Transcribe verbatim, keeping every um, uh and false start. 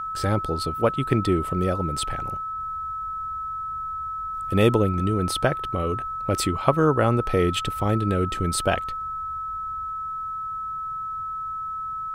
examples of what you can do from the Elements panel. Enabling the new Inspect mode lets you hover around the page to find a node to inspect.